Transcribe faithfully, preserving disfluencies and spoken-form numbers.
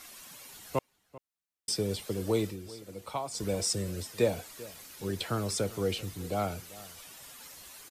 says, for the wages or the cost of that sin is death or eternal separation from God.